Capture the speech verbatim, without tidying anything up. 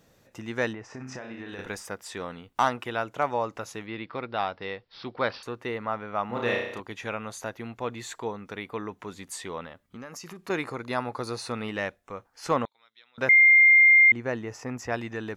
i livelli essenziali delle prestazioni. Anche l'altra volta, se vi ricordate, su questo tema avevamo detto che c'erano stati un po' di scontri con l'opposizione. Innanzitutto ricordiamo cosa sono i L E P. Sono, come abbiamo detto, i livelli essenziali delle